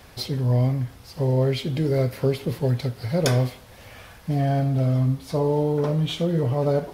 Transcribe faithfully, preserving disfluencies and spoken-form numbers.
wrong, so I should do that first before I took the head off. And um, so let me show you how that